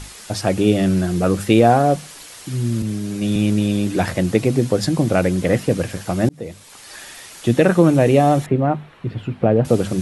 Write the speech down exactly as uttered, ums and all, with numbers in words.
Pues aquí en Andalucía, ni, ni la gente que te puedes encontrar en Grecia perfectamente. Yo te recomendaría encima, dice sus playas, lo que son